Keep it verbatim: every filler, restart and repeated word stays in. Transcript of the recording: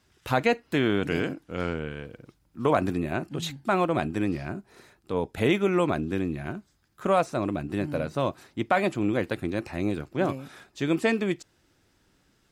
바게트를 음. 로 만드느냐, 또 음. 식빵으로 만드느냐, 또 베이글로 만드느냐, 크로아상으로 만드느냐에 따라서 음. 이 빵의 종류가 일단 굉장히 다양해졌고요. 네. 지금 샌드위치